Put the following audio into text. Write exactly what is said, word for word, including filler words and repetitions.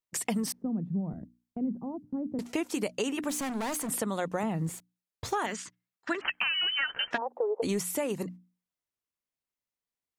and so much more. And it's all priced at fifty to eighty percent less than similar brands. Plus, Quince you save and